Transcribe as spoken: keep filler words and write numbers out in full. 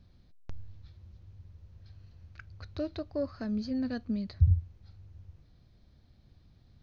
кто такой хамзин радмир